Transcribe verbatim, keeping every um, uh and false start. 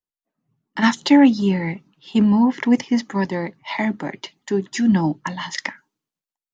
After a year, he moved with his brother Herbert to Juneau, Alaska.